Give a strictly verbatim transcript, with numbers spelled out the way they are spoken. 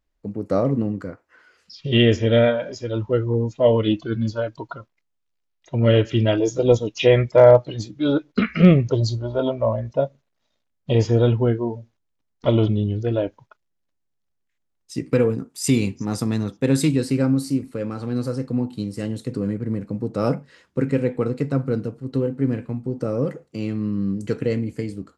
Computador nunca. Sí, ese era, ese era el juego favorito en esa época, como de finales de los ochenta, principios, principios de los noventa. Ese era el juego para los niños de la época. Sí, pero bueno, sí, más o menos. Pero sí, yo sigamos, sí, fue más o menos hace como quince años que tuve mi primer computador, porque recuerdo que tan pronto pu- tuve el primer computador, em, yo creé mi Facebook.